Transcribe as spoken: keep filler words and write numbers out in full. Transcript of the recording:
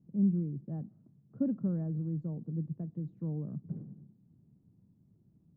injuries that could occur as a result of a defective stroller.